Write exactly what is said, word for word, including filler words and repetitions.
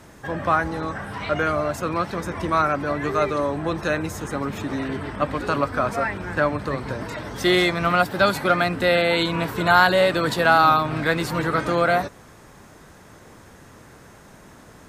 Compagno, abbiamo, è stata un'ottima settimana, abbiamo giocato un buon tennis e siamo riusciti a portarlo a casa, siamo molto contenti. Sì, non me l'aspettavo sicuramente in finale dove c'era un grandissimo giocatore.